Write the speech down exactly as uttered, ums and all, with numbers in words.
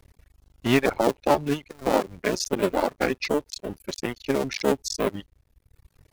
Ihre Hauptanliegen waren besserer Arbeitsschutz und Versicherungsschutz sowie